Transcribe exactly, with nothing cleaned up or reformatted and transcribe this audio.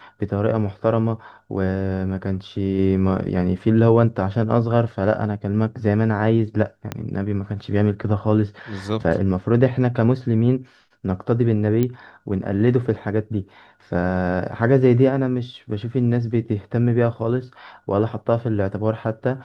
بطريقة محترمة. وما كانش ما يعني في اللي هو انت عشان اصغر فلا انا اكلمك زي ما انا عايز، لا يعني النبي ما كانش بيعمل كده خالص. بالظبط. فالمفروض احنا كمسلمين نقتدي بالنبي ونقلده في الحاجات دي. فحاجة زي دي انا مش بشوف الناس بتهتم بيها خالص ولا حطها في الاعتبار حتى.